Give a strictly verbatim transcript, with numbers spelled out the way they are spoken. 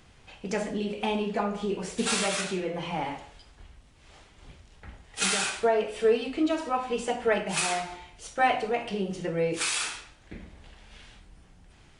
It doesn't leave any gunky or sticky residue in the hair. And just spray it through. You can just roughly separate the hair, spray it directly into the roots.